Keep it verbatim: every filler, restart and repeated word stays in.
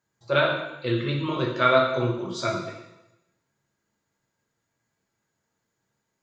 Mostrar el ritmo de cada concursante.